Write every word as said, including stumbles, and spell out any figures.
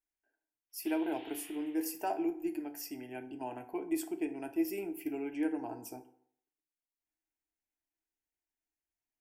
Si laureò presso l'Università Ludwig Maximilian di Monaco discutendo una tesi in filologia romanza.